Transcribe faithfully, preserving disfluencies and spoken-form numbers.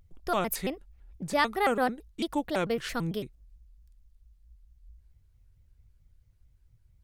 যুক্ত আছেন জাগরণ ইকো ক্লাবের সঙ্গে।